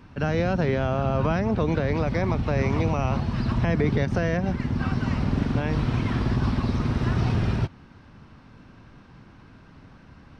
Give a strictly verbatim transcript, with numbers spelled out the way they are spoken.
Ở đây thì bán thuận tiện là cái mặt tiền nhưng mà hay bị kẹt xe. Đây.